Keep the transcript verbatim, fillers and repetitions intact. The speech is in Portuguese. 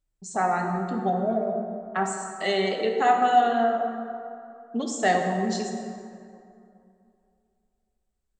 um salário muito bom. As- é, eu estava no céu, vamos dizer.